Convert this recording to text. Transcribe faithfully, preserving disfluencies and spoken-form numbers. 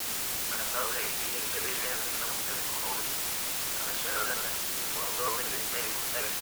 أنا قليلين كبير لأن أنا مختلف خالص. أنا شغال أنا الموضوع بالنسبة لي مختلف.